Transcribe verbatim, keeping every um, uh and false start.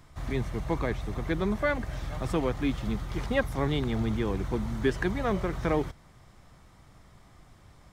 В принципе, по качеству, как и Донфэнг, особо отличий никаких нет. Сравнение мы делали по бескабинным тракторам.